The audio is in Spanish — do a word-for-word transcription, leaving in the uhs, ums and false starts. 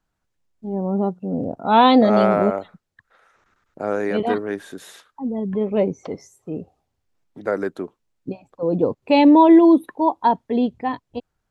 Miramos la primera. Ah, no, ninguna. Ah, Adidas de Era Races. a las de Races, sí. Dale tú. Listo, voy yo. ¿Qué molusco aplica